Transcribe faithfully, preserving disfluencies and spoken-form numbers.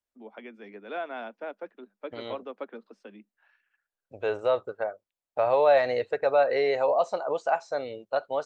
وحاجات زي كده. لا انا فا- فاكر فاكر الحوار مم. ده، فاكر القصه دي. بالظبط فعلا. فهو يعني الفكره بقى ايه، هو اصلا بص احسن ثلاث مواسم